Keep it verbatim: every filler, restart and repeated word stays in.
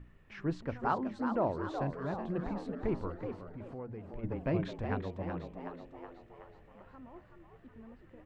Risk a thousand dollars sent wrapped in a piece of paper before they pay the banks to handle the money.